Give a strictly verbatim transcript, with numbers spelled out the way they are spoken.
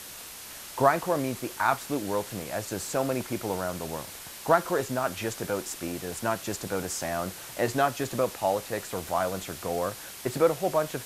Grindcore means the absolute world to me, as does so many people around the world. Grindcore is not just about speed, it's not just about a sound, and it's not just about politics or violence or gore. It's about a whole bunch of